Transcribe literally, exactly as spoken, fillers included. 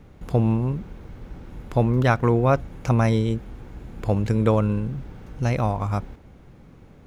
ผมผมอยากรู้ว่าทำไมผมถึงโดนไล่ออกอะครับ